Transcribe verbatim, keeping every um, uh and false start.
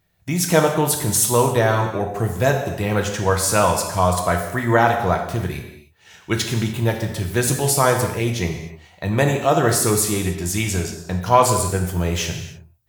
These chemicals can slow down or prevent the damage to our cells caused by free radical activity, which can be connected to visible signs of aging and many other associated diseases and causes of inflammation.